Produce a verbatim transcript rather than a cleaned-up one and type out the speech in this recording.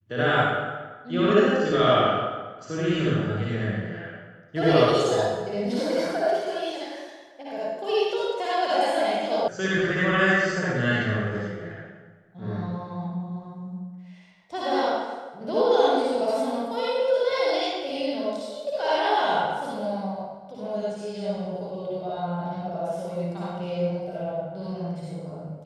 たら、いや、俺たちはそれ以上の関係じゃないみたいな。よくはそういう人ってどういう人いるなんか、こういう人感は出さないと。そういうカテゴライズしたくないじゃん、俺たちみたいな。うん。ああ。ただ、どうなんでしょうか、その恋人だよねっていうのを聞いてから、その友達以上のこととか、なんかそういう関係だったらどうなんでしょうか？